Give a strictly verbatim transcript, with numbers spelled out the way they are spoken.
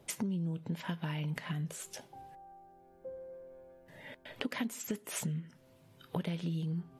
Minuten verweilen kannst. Du kannst sitzen oder liegen